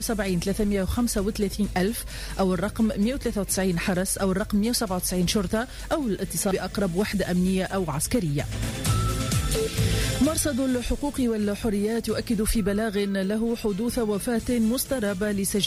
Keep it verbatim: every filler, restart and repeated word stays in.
سبعين ثلاثمئة وخمسة وثلاثين ألف أو الرقم مئة وثلاثة وتسعين حرس أو الرقم مئة وسبعة وتسعين شرطة أو الاتصال بأقرب وحدة أمنية أو عسكرية. مرصد الحقوق والحريات يؤكد في بلاغ له حدوث وفاة مستربة لسجين